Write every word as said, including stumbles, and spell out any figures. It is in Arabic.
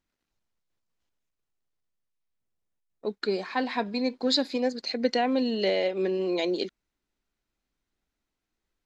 اوكي، هل حابين الكوسة؟ في ناس بتحب تعمل آه، من يعني